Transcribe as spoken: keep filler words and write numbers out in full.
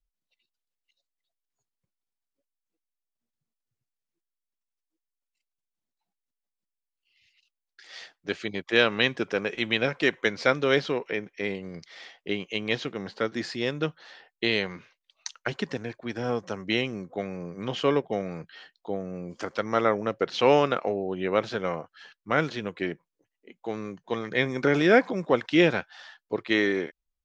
Definitivamente, tener y mira que pensando eso en en en en eso que me estás diciendo, em, hay que tener cuidado también con no solo con con tratar mal a una persona o llevárselo mal, sino que, eh, con con en realidad con cualquiera, porque